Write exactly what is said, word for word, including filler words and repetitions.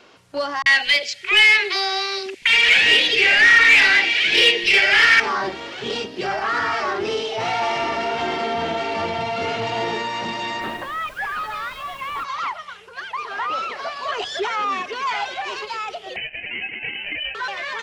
We'll have it scrambled. Keep your eye on, keep your eye on, keep your eye on the air. Come on, come on.